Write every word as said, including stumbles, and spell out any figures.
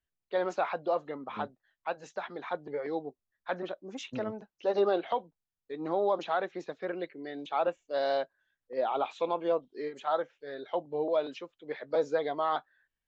بتتكلم مثلا حد وقف جنب حد، حد استحمل حد بعيوبه، حد مش مفيش الكلام ده. تلاقي دايما الحب ان هو مش عارف يسافر لك من مش عارف آه آه على حصان ابيض، آه مش عارف آه الحب هو اللي شفته بيحبها ازاي يا جماعه،